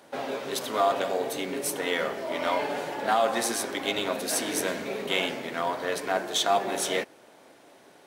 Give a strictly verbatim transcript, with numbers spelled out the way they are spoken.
It's throughout the whole team, it's there, you know. Now this is the beginning of the season game, you know. There's not the sharpness yet.